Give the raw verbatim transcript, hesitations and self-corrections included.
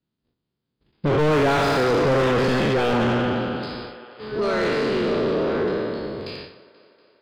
The Holy Gospel according to Saint John. Glory to you, Lord.